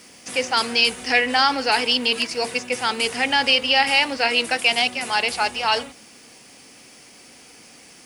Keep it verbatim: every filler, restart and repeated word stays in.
के सामने धरना, मुजाहिरीन ने डीसी ऑफिस के सामने धरना दे दिया है। मुजाहिरीन का कहना है कि हमारे शादी हाल